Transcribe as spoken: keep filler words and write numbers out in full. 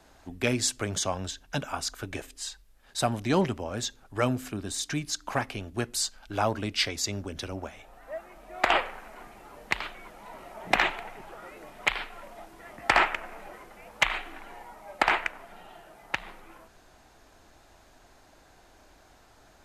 who gaze spring songs and ask for gifts. Some of the older boys roam through the streets, cracking whips, loudly chasing winter away.